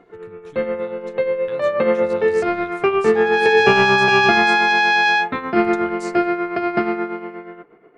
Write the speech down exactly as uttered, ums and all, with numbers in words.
conclude that as roaches are designed for ourselves,